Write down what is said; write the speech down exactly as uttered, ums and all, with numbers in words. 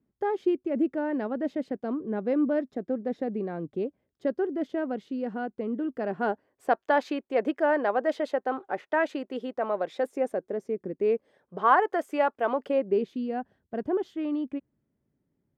सप्ताशीत्यधिक-नवदशशतं November चतुर्दश दिनाङ्के चतुर्दश वर्षीयः तेण्डुल्करः सप्ताशीत्यधिक-नवदशशतं अष्टाशीतिः तमवर्षस्य सत्रस्य कृते भारतस्य प्रमुखे देशीय प्रथमश्रेणी क्रि